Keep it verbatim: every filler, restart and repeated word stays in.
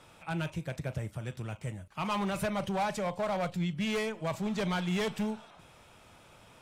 anaki katika taifa letu la Kenya. Ama mnasema tuwaache wakora watuibie, wafunje mali yetu?